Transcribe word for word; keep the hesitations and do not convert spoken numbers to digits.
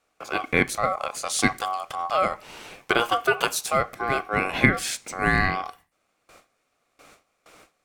It's uh, it's a something you can do. But I think that let's talk about history.